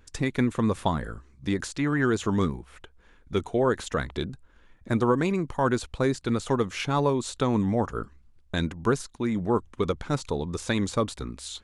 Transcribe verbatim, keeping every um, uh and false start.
Taken from the fire, the exterior is removed, the core extracted, and the remaining part is placed in a sort of shallow stone mortar and briskly worked with a pestle of the same substance.